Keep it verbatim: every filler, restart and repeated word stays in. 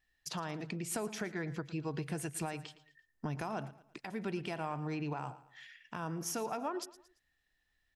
time, it can be so triggering for people because it's like, my God, everybody get on really well. Um, so I want